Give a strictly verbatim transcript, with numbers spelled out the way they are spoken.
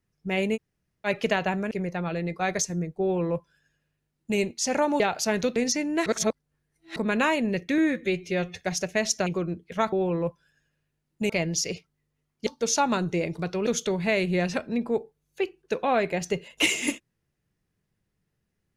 meininki, kaikki tämä tämmöinenkin, mitä mä olin niin kuin aikaisemmin kuullut, niin se romu, ja sain tutin sinne, kun mä näin ne tyypit, jotka sitä festaa niin kuullut, niin kensi. Juttu saman tien, kun mä tulin tutustua heihin, ja se on niin kuin, vittu oikeasti.